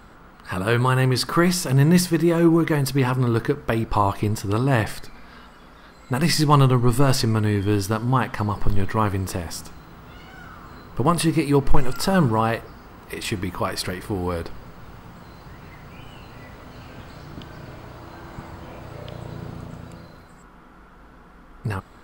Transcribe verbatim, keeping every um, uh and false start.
Hello, my name is Chris, and in this video we're going to be having a look at Bay Parking to the left. Now this is one of the reversing manoeuvres that might come up on your driving test. But once you get your point of turn right, it should be quite straightforward. Now,